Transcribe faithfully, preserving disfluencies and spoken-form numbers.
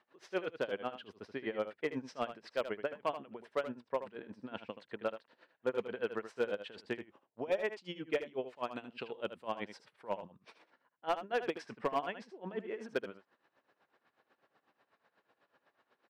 Civito, Nigel's the C E O of Inside Discovery. They partnered with Friends Provident International to conduct a little bit of research as to where do you get your financial advice from. Um, no big surprise, or maybe it is a bit of a